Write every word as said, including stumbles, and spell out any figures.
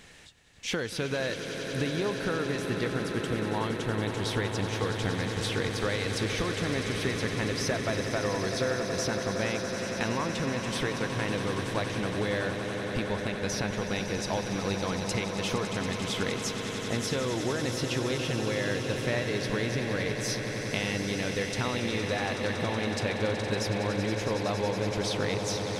Sure. So the, the yield curve is the difference between long-term interest rates and short-term interest rates, right? And so short-term interest rates are kind of set by the Federal Reserve, the central bank, and long-term interest rates are kind of a reflection of where people think the central bank is ultimately going to take the short-term interest rates. And so we're in a situation where the Fed is raising rates, and you know they're telling you that they're going to go to this more neutral level of interest rates.